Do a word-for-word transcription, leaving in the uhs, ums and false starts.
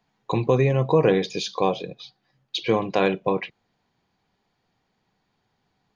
Com podien ocórrer aquestes coses?, es preguntava el pobre.